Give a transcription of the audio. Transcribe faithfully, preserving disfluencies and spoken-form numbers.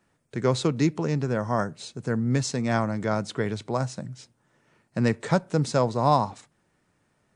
to go so deeply into their hearts that they're missing out on God's greatest blessings. And they've cut themselves off